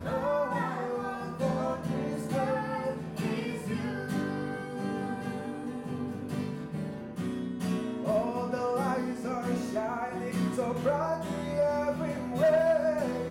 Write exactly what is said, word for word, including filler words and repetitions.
Shining so brightly everywhere.